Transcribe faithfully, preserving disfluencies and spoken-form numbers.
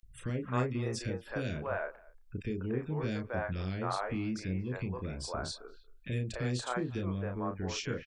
Frightened Indians had fled, but they lured them back with knives, beads, and looking glasses, and enticed two of them on board their ship.